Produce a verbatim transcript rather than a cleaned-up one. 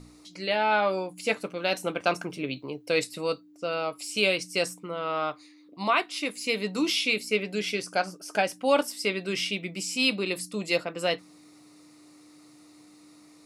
для всех, кто появляется на британском телевидении. То есть вот э, все, естественно, матчи, все ведущие, все ведущие Sky Sports, все ведущие би би си были в студиях обязательно.